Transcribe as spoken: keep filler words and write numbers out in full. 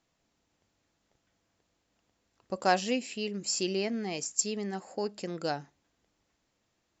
покажи фильм вселенная стивена хокинга